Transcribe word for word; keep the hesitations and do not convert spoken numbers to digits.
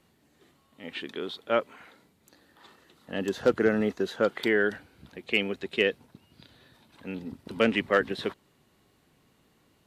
It actually goes up, and I just hook it underneath this hook here that came with the kit, and the bungee part just hooks.